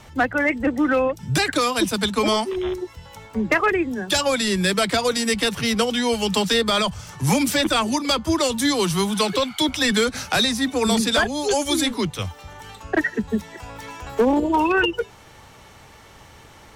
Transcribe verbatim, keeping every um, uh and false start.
Ma collègue de boulot. D'accord, elle s'appelle comment ? Caroline. Caroline. Eh ben Caroline et Catherine en duo vont tenter. Ben alors, vous me faites un roule ma poule en duo. Je veux vous entendre toutes les deux. Allez-y pour lancer la roue. On vous écoute.